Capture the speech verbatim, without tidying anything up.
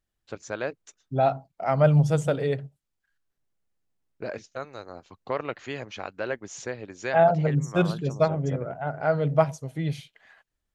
مسلسلات. لا، عمل مسلسل ايه؟ لا استنى، انا هفكر لك فيها، مش هعدلك بالساهل. ازاي احمد اعمل حلمي ما سيرش يا عملش صاحبي، مسلسلات؟ اعمل بحث، مفيش.